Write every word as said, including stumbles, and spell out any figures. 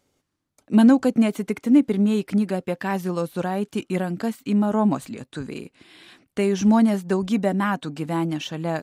Manau, kad neatsitiktinai pirmieji knygą apie Kazį Lozuraitį į rankas ima Romos lietuviai. Tai žmonės daugybę metų gyvenę šalia